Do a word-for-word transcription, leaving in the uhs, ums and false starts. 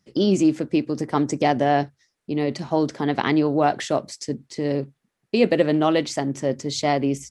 easy for people to come together, you know, to hold kind of annual workshops, to to be a bit of a knowledge center, to share these